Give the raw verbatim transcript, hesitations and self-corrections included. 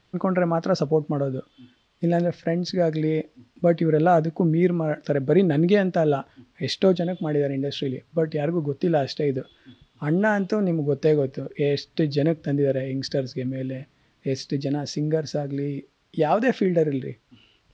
ಅಂದ್ಕೊಂಡ್ರೆ ಮಾತ್ರ ಸಪೋರ್ಟ್ ಮಾಡೋದು, ಇಲ್ಲಾಂದರೆ ಫ್ರೆಂಡ್ಸ್ಗಾಗಲಿ. ಬಟ್ ಇವರೆಲ್ಲ ಅದಕ್ಕೂ ಮೀರ್ ಮಾಡ್ತಾರೆ. ಬರೀ ನನಗೆ ಅಂತ ಅಲ್ಲ, ಎಷ್ಟೋ ಜನಕ್ಕೆ ಮಾಡಿದ್ದಾರೆ ಇಂಡಸ್ಟ್ರೀಲಿ, ಬಟ್ ಯಾರಿಗೂ ಗೊತ್ತಿಲ್ಲ ಅಷ್ಟೇ. ಇದು ಅಣ್ಣ ಅಂತೂ ನಿಮ್ಗೆ ಗೊತ್ತೇ ಗೊತ್ತು, ಎಷ್ಟು ಜನಕ್ಕೆ ತಂದಿದ್ದಾರೆ ಯಂಗ್ಸ್ಟರ್ಸ್ಗೆ ಮೇಲೆ. ಎಷ್ಟು ಜನ ಸಿಂಗರ್ಸ್ ಆಗಲಿ, ಯಾವುದೇ ಫೀಲ್ಡರ್ ಇಲ್ಲರಿ,